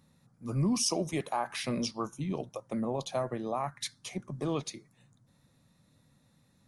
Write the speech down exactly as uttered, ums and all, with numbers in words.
The new Soviet actions revealed that the military lacked capability.